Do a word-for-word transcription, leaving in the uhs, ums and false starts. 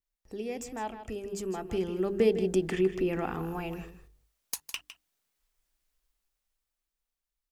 Liet mar piny Jumapil nobedi digri piero ang'wen.